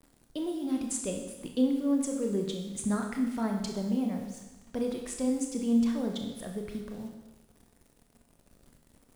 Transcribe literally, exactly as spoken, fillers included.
In the United States, the influence of religion is not confined to the manners, but it extends to the intelligence of the people.